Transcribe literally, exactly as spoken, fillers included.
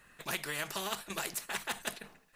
My grandpa? My dad?